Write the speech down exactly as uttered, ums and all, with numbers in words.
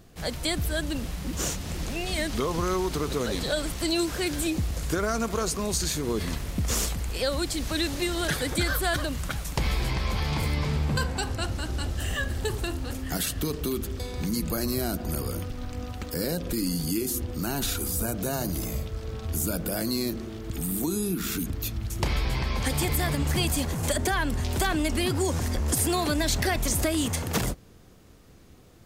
Отец Адам. Нет. Доброе утро, Тони. Пожалуйста, не уходи. Ты рано проснулся сегодня. Я очень полюбила вас, отец Адам. А что тут непонятного? Это и есть наше задание. Задание выжить. Отец Адам, Кэти, там, там на берегу снова наш катер стоит.